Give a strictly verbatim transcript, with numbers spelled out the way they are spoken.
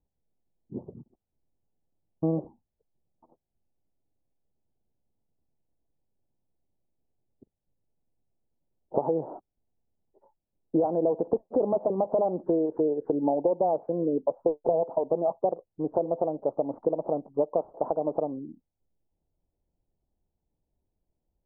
مم. صحيح. يعني لو تفتكر مثلا مثلا في في في الموضوع ده عشان يبقى الصوره واضحه قدامي اكتر، مثال مثلا كمشكله مثلا تتذكر في حاجه مثلا.